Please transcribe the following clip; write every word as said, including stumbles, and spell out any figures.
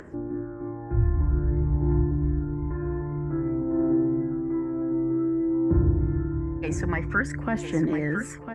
Okay, so my first question is,